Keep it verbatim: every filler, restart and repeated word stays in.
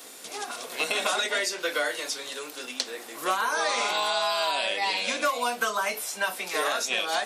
Yeah. Like Rise of the Guardians when you don't believe it. Like, right. Oh, right. You don't want the lights snuffing out, yes, yes. Right?